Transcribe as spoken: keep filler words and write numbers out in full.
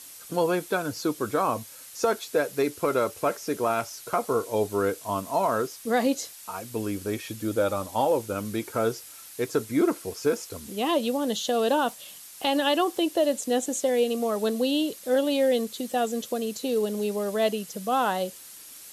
Well, they've done a super job, such that they put a plexiglass cover over it on ours. Right. I believe they should do that on all of them because it's a beautiful system. Yeah, you want to show it off. And I don't think that it's necessary anymore. When we, earlier in two thousand twenty-two, when we were ready to buy,